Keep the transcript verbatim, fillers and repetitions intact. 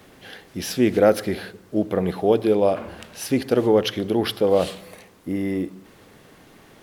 iz svih gradskih upravnih odjela, svih trgovačkih društava i